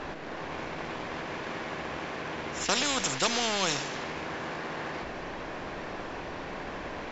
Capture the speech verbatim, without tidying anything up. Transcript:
салют в домой